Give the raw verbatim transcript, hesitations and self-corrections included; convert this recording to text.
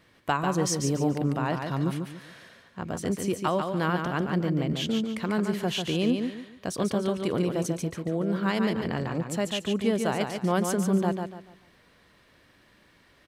Basiswährung im Wahlkampf. Aber sind sie auch nah dran an den Menschen? Kann man sie verstehen? Das untersucht die Universität Hohenheim in einer Langzeitstudie seit neunzehnhundert